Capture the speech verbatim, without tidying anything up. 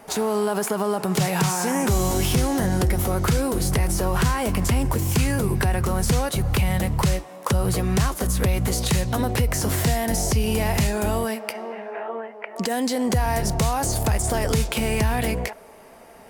Jewel lovers level up and play hard. Single human looking for a cruise that's so high I can tank with you. Got a glowing sword you can't equip. Close your mouth, let's raid this trip. I'm a pixel fantasy, yeah, heroic. Dungeon dives, boss fights, slightly chaotic.